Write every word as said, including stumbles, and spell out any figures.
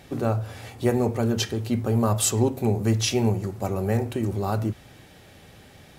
Da jedna upravljačka ekipa ima apsolutnu većinu i u parlamentu i u vladi.